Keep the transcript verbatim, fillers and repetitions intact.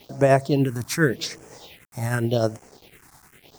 back into the church. And uh,